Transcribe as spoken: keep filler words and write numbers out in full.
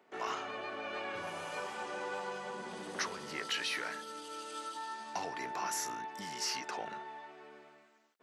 八，专业之选，奥林巴斯一系统。